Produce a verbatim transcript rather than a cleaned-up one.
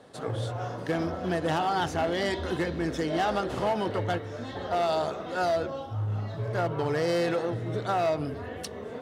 Que me dejaban a saber, que me enseñaban cómo tocar uh, uh, uh, bolero, um,